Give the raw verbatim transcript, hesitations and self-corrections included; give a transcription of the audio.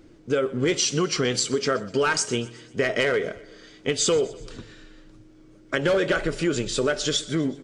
the rich nutrients which are blasting that area. And so I know it got confusing, so let's just do